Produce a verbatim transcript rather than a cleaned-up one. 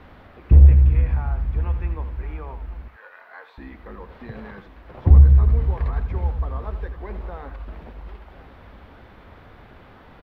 ¿De qué te quejas? Yo no tengo frío. Sí que lo tienes. Solo que estás muy borracho para darte cuenta.